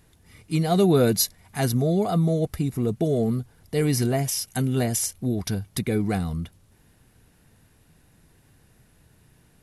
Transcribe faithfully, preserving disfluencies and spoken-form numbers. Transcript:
In other words, as more and more people are born, there is less and less water to go round.